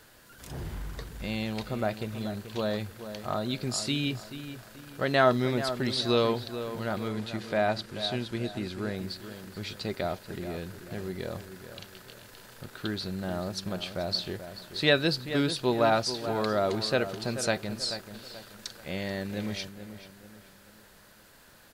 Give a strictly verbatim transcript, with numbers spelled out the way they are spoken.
and we'll come back in here and play. Uh, you can see right now our movement's pretty slow. We're not moving too fast, but as soon as we hit these rings, we should take off pretty good. There we go. We're cruising now. That's much faster. So yeah, this boost will last for, uh, we set it for ten seconds, and then we should